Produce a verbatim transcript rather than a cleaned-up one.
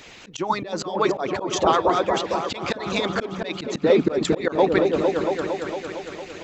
Joined as always by Coach Todd Rogers. King Cunningham couldn't make it today, but we are hoping